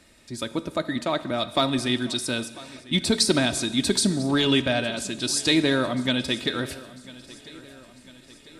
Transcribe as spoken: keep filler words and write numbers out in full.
He's like, what the fuck are you talking about? And finally Xavier just says, you took some acid. You took some really bad acid. Just stay there. I'm going to take care of you.